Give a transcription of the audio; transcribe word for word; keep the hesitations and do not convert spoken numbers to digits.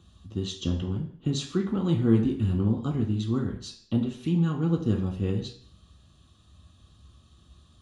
This gentleman has frequently heard the animal utter these words, and a female relative of his